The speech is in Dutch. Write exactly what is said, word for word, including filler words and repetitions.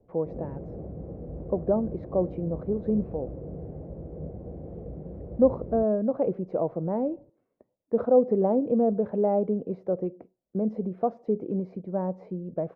voor staat. Ook dan is coaching nog heel zinvol. Nog, uh, nog even iets over mij. De grote lijn in mijn begeleiding is dat ik mensen die vastzitten in een situatie, bij